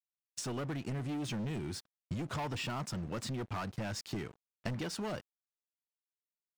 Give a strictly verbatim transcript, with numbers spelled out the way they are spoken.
Celebrity interviews or news, you call the shots on what's in your podcast queue. And guess what?